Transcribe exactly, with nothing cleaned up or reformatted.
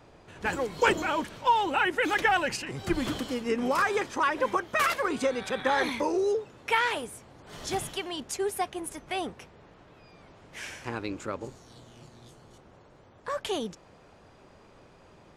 That'll wipe out all life in the galaxy! Then why are you trying to put batteries in it, you darn fool? Guys, just give me two seconds to think. Having trouble? Okay.